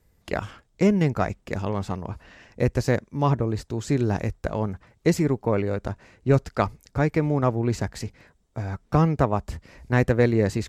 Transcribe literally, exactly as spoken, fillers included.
kaikkea, ennen kaikkea haluan sanoa, että se mahdollistuu sillä, että on esirukoilijoita, jotka kaiken muun avun lisäksi kantavat näitä veljejä, siis